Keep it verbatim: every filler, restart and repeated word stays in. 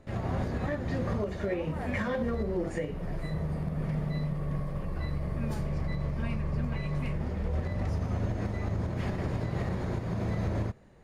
Hampton Court Green, Cardinal Wolsey.